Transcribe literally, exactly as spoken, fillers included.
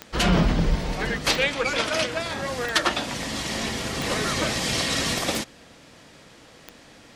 I'm extinguishing it over here.